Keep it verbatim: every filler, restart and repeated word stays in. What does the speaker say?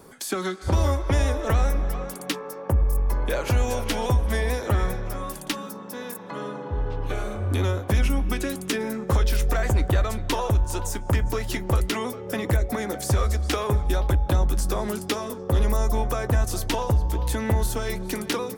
Все как бумеранг. Я живу в двух мирах. Ненавижу быть один. Хочешь праздник, я дам повод. Зацепи плохих подруг, они как мы на все готовы. Я поднял под сто мультов, но не могу подняться с пола. Потянул своих кентов.